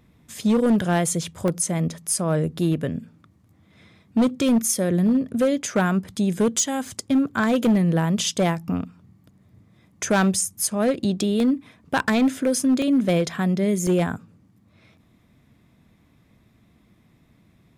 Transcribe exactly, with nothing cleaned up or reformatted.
vierunddreißig Prozent Zoll geben. Mit den Zöllen will Trump die Wirtschaft im eigenen Land stärken. Trumps Zollideen beeinflussen den Welthandel sehr.